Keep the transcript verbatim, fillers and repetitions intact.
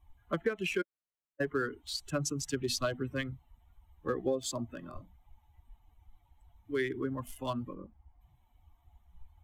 I forgot to show you the sniper, ten sensitivity sniper thing, where it was something uh, way, way more fun, but... Uh,